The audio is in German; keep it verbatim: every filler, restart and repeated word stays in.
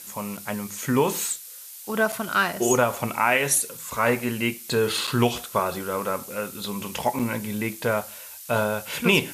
von einem Fluss oder von Eis oder von Eis freigelegte Schlucht quasi oder, oder äh, so, so ein trockengelegter äh, nee,